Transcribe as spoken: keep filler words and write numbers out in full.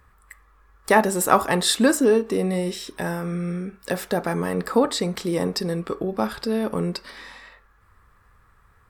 Ja, das ist auch ein Schlüssel, den ich ähm, öfter bei meinen Coaching-Klientinnen beobachte und